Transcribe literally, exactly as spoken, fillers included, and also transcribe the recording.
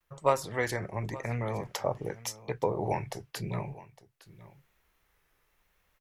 What was written on the emerald tablet, the boy wanted to know.